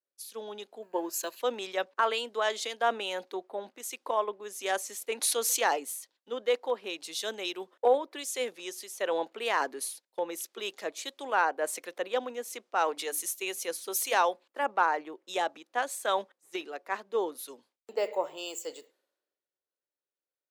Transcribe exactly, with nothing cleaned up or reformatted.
Único, Bolsa Família, além do agendamento com psicólogos e assistentes sociais. No decorrer de janeiro, outros serviços serão ampliados, como explica a titular da Secretaria Municipal de Assistência Social, Trabalho e Habitação, Zila Cardoso. Em decorrência de